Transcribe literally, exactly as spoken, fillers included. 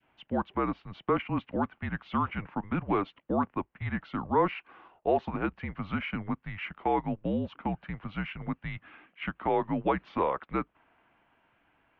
sports medicine specialist, orthopedic surgeon from Midwest Orthopedics at Rush. Also the head team physician with the Chicago Bulls, co-team physician with the Chicago White Sox. That